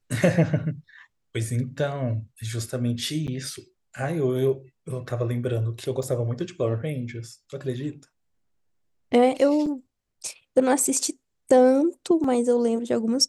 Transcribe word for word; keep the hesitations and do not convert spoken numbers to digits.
Pois então, é justamente isso. Ai, eu, eu, eu tava lembrando que eu gostava muito de Power Rangers, tu acredita? É, eu, eu não assisti tanto, mas eu lembro de algumas